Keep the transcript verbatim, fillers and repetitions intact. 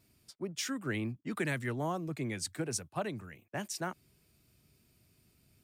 With TruGreen, you can have your lawn looking as good as a putting green. That's not